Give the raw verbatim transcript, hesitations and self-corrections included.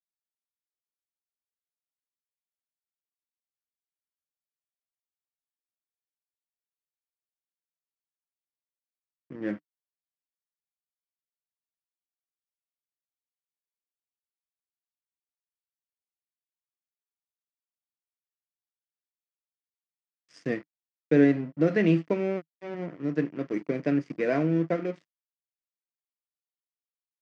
Bien. Sí. Pero en no tenéis como no te no podéis conectar ni siquiera un cable.